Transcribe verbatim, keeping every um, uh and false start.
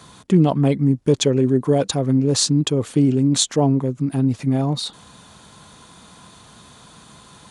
Do not make me bitterly regret having listened to a feeling stronger than anything else.